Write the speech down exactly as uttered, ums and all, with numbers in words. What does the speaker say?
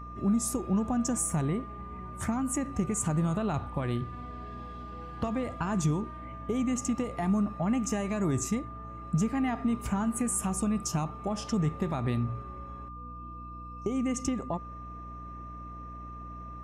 উনিশশো উনপঞ্চাশ সালে ফ্রান্সের থেকে স্বাধীনতা লাভ করে। তবে আজও এই দেশটিতে এমন অনেক জায়গা রয়েছে যেখানে আপনি ফ্রান্সের শাসনের ছাপ স্পষ্ট দেখতে পাবেন। এই দেশটির